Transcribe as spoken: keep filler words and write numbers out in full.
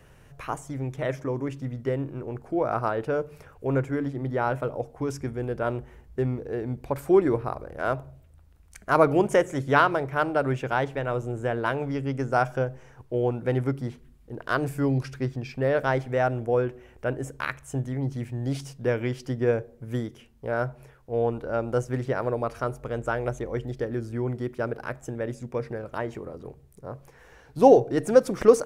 passiven Cashflow durch Dividenden und Co. erhalte und natürlich im Idealfall auch Kursgewinne dann im, im Portfolio habe. Ja. Aber grundsätzlich ja, man kann dadurch reich werden, aber es ist eine sehr langwierige Sache und wenn ihr wirklich in Anführungsstrichen schnell reich werden wollt, dann ist Aktien definitiv nicht der richtige Weg. Ja. Und ähm, das will ich hier einfach nochmal transparent sagen, dass ihr euch nicht der Illusion gebt, ja mit Aktien werde ich super schnell reich oder so. Ja. So, jetzt sind wir zum Schluss